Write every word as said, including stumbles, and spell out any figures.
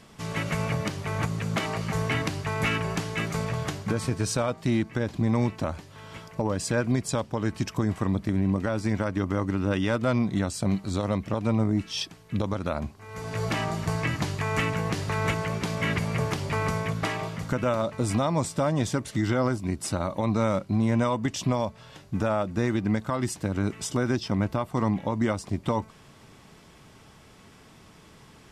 deset je sati i pet minuta. Ovo je Sedmica, političko-informativni magazin Radio Beograda jedan. Ja sam Zoran Prodanović. Dobar dan. Kada znamo stanje srpskih železnica, onda nije neobično da David McAllister sledećom metaforom objasni to